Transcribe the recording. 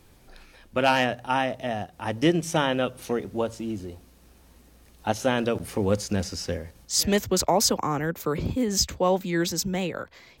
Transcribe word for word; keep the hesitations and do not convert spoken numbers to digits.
But I, I, uh, I didn't sign up for what's easy. I signed up for what's necessary. Smith was also honored for his twelve years as mayor.